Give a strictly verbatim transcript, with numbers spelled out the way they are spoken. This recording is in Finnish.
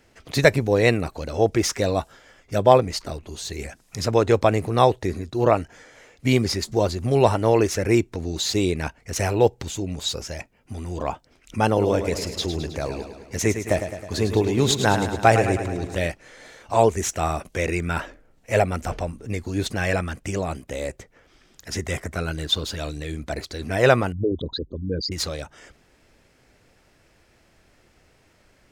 Mutta sitäkin voi ennakoida, opiskella ja valmistautua siihen. Ja sä voit jopa niin kuin nauttia niitä uran viimeisistä vuosista. Mullahan oli se riippuvuus siinä ja sehän loppui sumussa se mun ura. Mä en ollut oikein sit suunnitellut. Ja sitten kun siinä tuli just nämä niin päihderiippuvuuteen altistaa perimä, elämäntapa, niin kuin just nämä elämäntilanteet ja sitten ehkä tällainen sosiaalinen ympäristö. Nämä elämänmuutokset on myös isoja.